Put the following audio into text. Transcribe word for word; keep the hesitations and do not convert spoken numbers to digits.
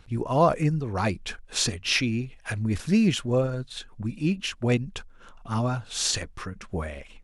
"You are in the right," said she, and with these words we each went our separate way.